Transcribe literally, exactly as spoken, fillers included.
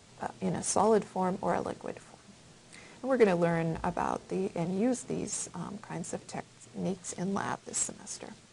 uh, in a solid form or a liquid form. And we're going to learn about the and use these um, kinds of techniques in lab this semester.